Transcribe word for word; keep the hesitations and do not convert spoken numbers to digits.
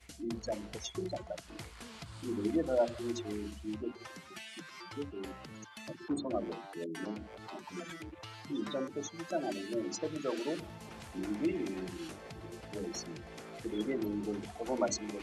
一张的修改版本，你违背大家要求一个就是풍성하게 되는 이 점부터 십육 장 안에는 세부적으로 네 개의 되어 있습니다. 그 네 개의 내용을 거부 말씀드렸습니다.